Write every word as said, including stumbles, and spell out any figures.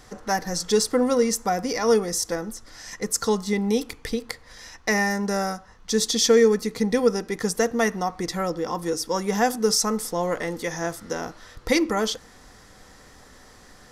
that has just been released by the Alleyway Stems. It's called Unique Peak, and uh, just to show you what you can do with it, because that might not be terribly obvious. Well, you have the sunflower and you have the paintbrush.